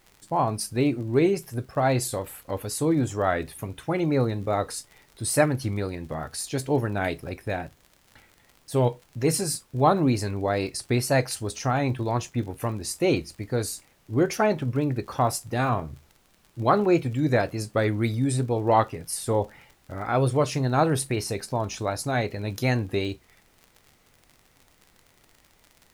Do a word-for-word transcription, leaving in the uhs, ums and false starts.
response, they raised the price of, of a Soyuz ride from twenty million bucks to seventy million bucks, just overnight like that. So this is one reason why SpaceX was trying to launch people from the States, because we're trying to bring the cost down. One way to do that is by reusable rockets. So uh, I was watching another SpaceX launch last night, and again, they